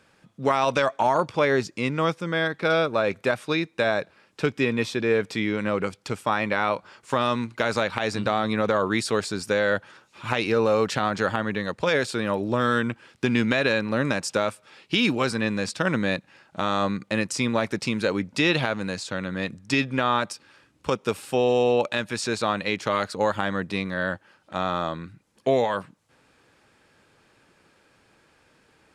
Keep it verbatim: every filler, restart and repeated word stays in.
while there are players in North America, like Deathfleet, that took the initiative to, you know, to, to find out from guys like Heisendong, you know, there are resources there, high E L O, Challenger, Heimerdinger players, so, you know, learn the new meta and learn that stuff. He wasn't in this tournament, um, and it seemed like the teams that we did have in this tournament did not put the full emphasis on Aatrox or Heimerdinger, um, or